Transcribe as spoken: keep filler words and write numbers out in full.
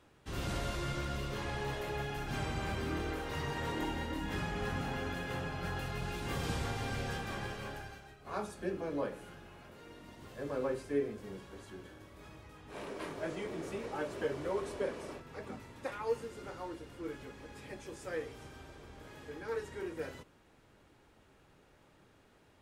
I've spent my life and my life savings in this pursuit. As you can see, I've spared no expense. I've got thousands of hours of footage of potential sightings. They're not as good as that.